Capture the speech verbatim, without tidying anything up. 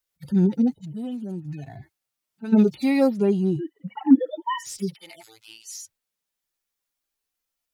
the commitment to doing things better, from the materials they use, and the stitch in every piece.